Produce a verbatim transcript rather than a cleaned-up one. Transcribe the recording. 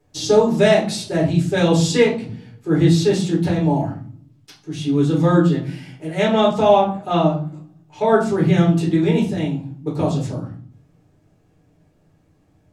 so vexed that he fell sick for his sister Tamar, for she was a virgin. And Amnon thought uh, hard for him to do anything because of her.